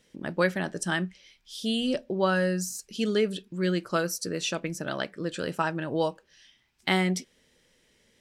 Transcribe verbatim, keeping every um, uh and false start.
my boyfriend at the time, he was, he lived really close to this shopping center, like literally a five minute walk. And